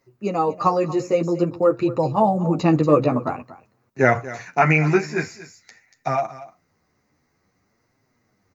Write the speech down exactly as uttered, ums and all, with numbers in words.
you know, colored, disabled, and poor people home who tend to vote Democratic. Yeah. I mean, this is, uh,